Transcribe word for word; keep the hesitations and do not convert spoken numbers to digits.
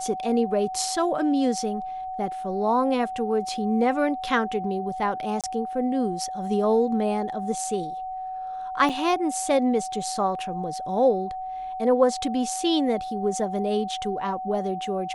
at any rate so amusing that for long afterwards he never encountered me without asking for news of the old man of the sea. I hadn't said Mister Saltram was old, and it was to be seen that he was of an age to outweather George